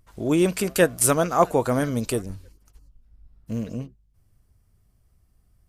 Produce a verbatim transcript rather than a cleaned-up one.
ويمكن كانت زمان اقوى كمان من كده. م- م.